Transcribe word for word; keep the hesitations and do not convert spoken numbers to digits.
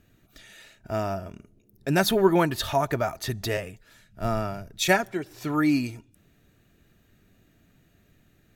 Um, and that's what we're going to talk about today. Uh, chapter three